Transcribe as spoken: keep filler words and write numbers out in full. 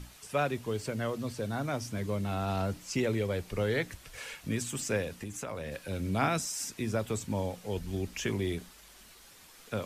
stvari koje se ne odnose na nas, nego na cijeli ovaj projekt, nisu se ticale nas i zato smo odlučili